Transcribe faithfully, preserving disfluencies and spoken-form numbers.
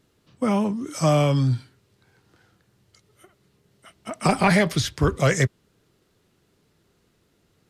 Well, um, I, I have a, a